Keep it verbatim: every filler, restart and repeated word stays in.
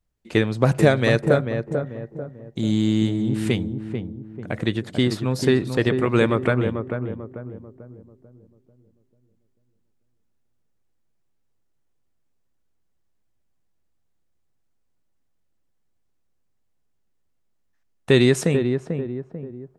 Queremos bater a meta e, enfim, acredito que isso não se- seria problema para mim. Teria sim.